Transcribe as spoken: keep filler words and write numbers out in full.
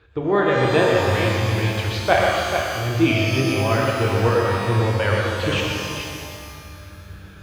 The word evidently means respect, and indeed it is a large good word and will bear repetition.